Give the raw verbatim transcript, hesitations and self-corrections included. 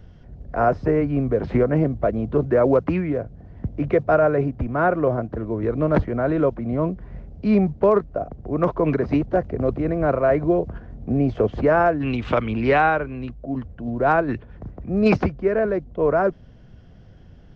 hace inversiones en pañitos de agua tibia y que para legitimarlos ante el gobierno nacional y la opinión importa unos congresistas que no tienen arraigo ni social, ni familiar, ni cultural, ni siquiera electoral.